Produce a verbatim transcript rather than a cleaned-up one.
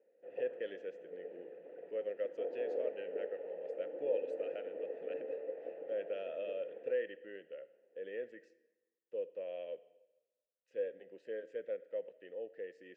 hetkellisesti niin kuin, koitan katsoa James Hardenin näkökulmasta ja puolustaa hänen tota, näitä, näitä uh, trade-pyyntöjä. Eli ensiksi tota, se, niin kuin se, se, että kaupattiin O K C,